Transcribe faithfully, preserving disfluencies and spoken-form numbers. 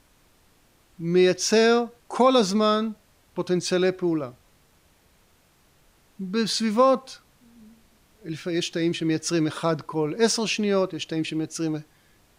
מייצר כל הזמן פוטנציאלי פעולה. בסביבות, יש תאים שמייצרים אחד כל עשר שניות, יש תאים שמייצרים